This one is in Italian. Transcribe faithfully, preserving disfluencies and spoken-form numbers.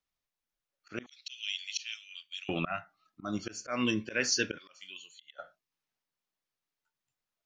Frequentò il liceo a Verona, manifestando interesse per la filosofia.